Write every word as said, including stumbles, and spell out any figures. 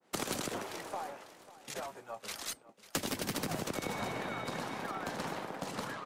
Taking fire. Down to nothing.